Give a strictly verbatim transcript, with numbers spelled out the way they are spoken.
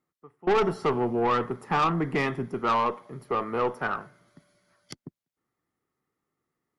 Before the Civil War, the town began to develop into a mill town.